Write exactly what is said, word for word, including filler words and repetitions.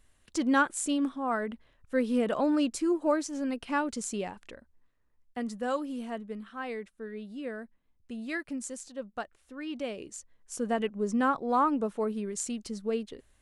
It did not seem hard, for he had only two horses and a cow to see after. And though he had been hired for a year, the year consisted of but three days, so that it was not long before he received his wages.